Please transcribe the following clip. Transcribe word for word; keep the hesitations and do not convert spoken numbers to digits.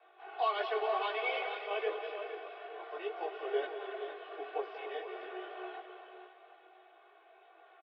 آرش برهانی کنید کنترل توپ با سینه